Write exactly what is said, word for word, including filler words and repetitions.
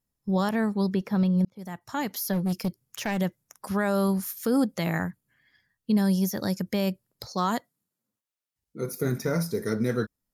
water will be coming in through that pipe, so we could try to grow food there. You know, use it like a big plot. That's fantastic. I've never